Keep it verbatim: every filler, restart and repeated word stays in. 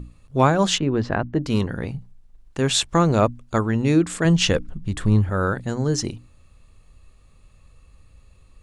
While she was at the deanery, there sprung up a renewed friendship between her and Lizzie.